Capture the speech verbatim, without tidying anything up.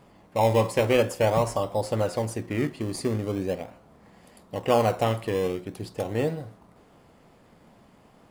Ben, on va observer la différence en consommation de C P U, puis aussi au niveau des erreurs. Donc là, on attend que, que tout se termine.